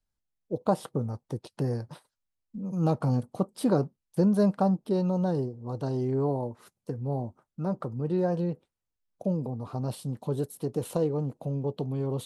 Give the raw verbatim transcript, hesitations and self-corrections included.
おかしくなってきて、なんかね、こっちが全然関係のない話題を振っても、なんか無理やり今後の話にこじつけて最後に今後ともよろし